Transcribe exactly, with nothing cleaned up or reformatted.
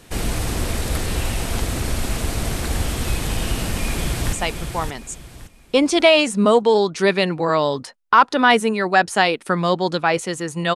Site performance. In today's mobile-driven world, optimizing your website for mobile devices is no